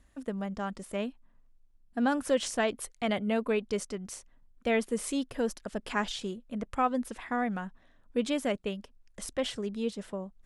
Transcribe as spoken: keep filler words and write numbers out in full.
of them went on to say. Among such sites, and at no great distance, there is the sea coast of Akashi in the province of Harima, which is, I think, especially beautiful.